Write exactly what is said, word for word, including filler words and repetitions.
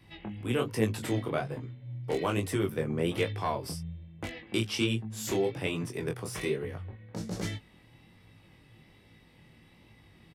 We don't tend to talk about them, but one in two of them may get P A Ls. Itchy, sore pains in the posterior.